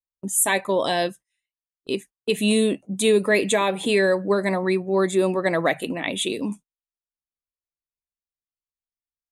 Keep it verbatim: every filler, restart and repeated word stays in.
cycle of if if you do a great job here, we're going to reward you and we're going to recognize you.